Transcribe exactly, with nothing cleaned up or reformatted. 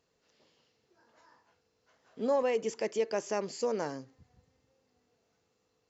новая дискотека самсона